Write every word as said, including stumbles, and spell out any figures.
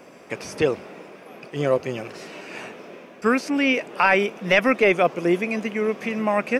Still, in your opinion? Personally, I never gave up believing in the European market.